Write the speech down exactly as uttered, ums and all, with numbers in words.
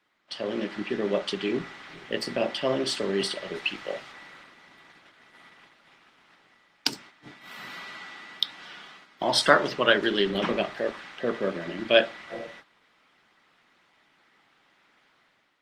telling a computer what to do. It's about telling stories to other people. I'll start with what I really love about pair, pair programming, but